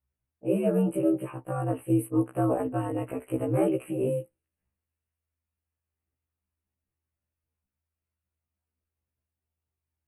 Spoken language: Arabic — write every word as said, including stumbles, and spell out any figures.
ايه يا بنتي اللي انت حاطاه على الفيسبوك ده وقلبها نكد كده، مالك في ايه؟